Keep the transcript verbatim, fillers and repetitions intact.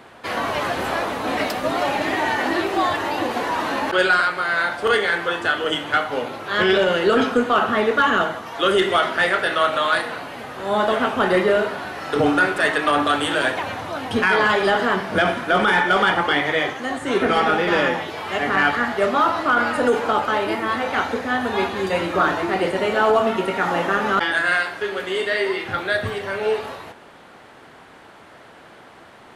เวลามาช่วยงานบริจาคโลหิตครับผมเลยโลหิตคุณปลอดภัยหรือเปล่าโลหิตปลอดภัยครับแต่นอนน้อยอ๋อต้องพักผ่อนเยอะๆเดี๋ยวผมตั้งใจจะนอนตอนนี้เลยผิดอะไรแล้วค่ะแล้วแล้วมาแล้วมาทำไมคะเนี่ยนั่นสินอนตอนนี้เลยนะคะเดี๋ยวมอบความสนุกต่อไปนะคะให้กับทุกท่านบนเวทีเลยดีกว่านะคะเดี๋ยวจะได้เล่าว่ามีกิจกรรมอะไรบ้างเนาะนะฮะซึ่งวันนี้ได้ทำหน้าที่ทั้ง